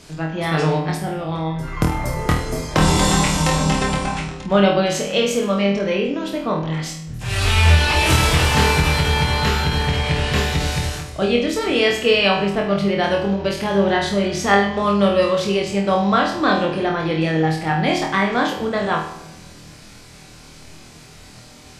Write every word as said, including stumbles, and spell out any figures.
Gracias. Hasta luego. Hasta luego. Bueno, pues es el momento de irnos de compras. Oye, ¿tú sabías que, aunque está considerado como un pescado graso, el salmón noruego sigue siendo más magro que la mayoría de las carnes? Además, una gran...